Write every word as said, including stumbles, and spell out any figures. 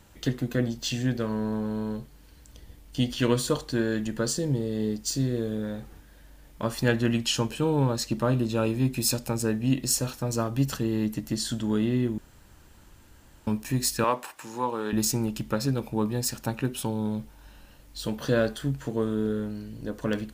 quelques cas litigieux dans... qui, qui ressortent euh, du passé, mais tu sais, euh, en finale de Ligue des Champions, à ce qui paraît, il est déjà arrivé que certains, habits, certains arbitres aient été soudoyés ou rompus, et cetera, pour pouvoir euh, laisser une équipe passer. Donc on voit bien que certains clubs sont, sont prêts à tout pour, euh, pour la victoire.